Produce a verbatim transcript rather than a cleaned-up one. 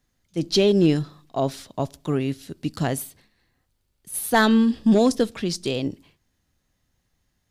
the journey of, of grief, because some, most of Christian